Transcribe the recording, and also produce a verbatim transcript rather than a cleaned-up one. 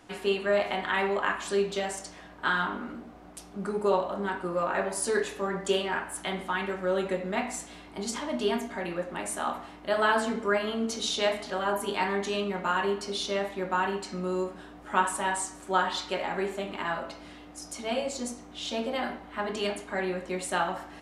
favorite, and I will actually just um, Google, not Google, I will search for dance and find a really good mix and just have a dance party with myself. It allows your brain to shift, it allows the energy in your body to shift, your body to move, process, flush, get everything out. So today is just shake it out, have a dance party with yourself.